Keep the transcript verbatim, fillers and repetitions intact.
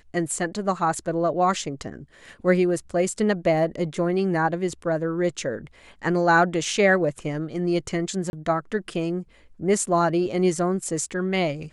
and sent to the hospital at Washington, where he was placed in a bed adjoining that of his brother Richard, and allowed to share with him in the attentions of Doctor King, Miss Lottie, and his own sister May.